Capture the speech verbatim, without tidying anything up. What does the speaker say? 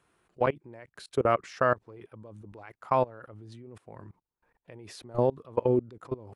white neck stood out sharply above the black collar of his uniform, and he smelled of eau de cologne.